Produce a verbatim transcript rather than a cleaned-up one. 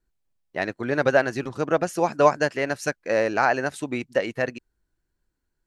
يعني كلنا بدأنا زيرو خبرة، بس واحدة واحدة هتلاقي نفسك، آه، العقل نفسه بيبدأ يترجم